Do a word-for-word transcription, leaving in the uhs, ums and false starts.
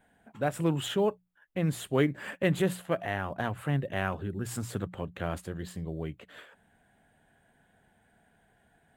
That's a little short and sweet. And just for Al, our friend Al, who listens to the podcast every single week,